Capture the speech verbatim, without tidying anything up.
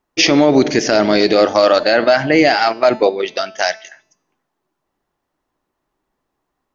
شما بود که سرمایه‌دارها را در وهله اول با وجدان تر کرد.